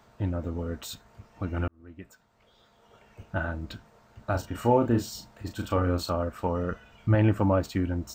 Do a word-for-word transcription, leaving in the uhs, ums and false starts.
In other words, we're going to rig it. And as before, this these tutorials are for mainly for my students